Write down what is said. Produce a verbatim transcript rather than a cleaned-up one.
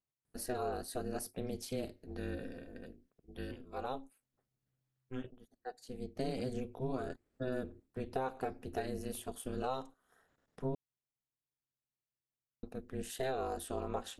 sur, sur des aspects métiers de, de, voilà, Oui. de cette activité et du coup, euh, euh, plus tard capitaliser sur cela pour un peu plus cher euh, sur le marché.